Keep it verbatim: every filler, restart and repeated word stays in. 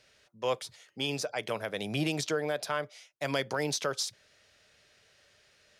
books means I don't have any meetings during that time, and my brain starts